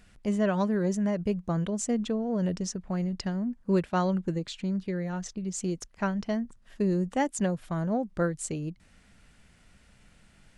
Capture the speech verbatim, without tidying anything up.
Is that all there is in that big bundle? Said Joel in a disappointed tone, who had followed with extreme curiosity to see its contents. Food, that's no fun, old birdseed.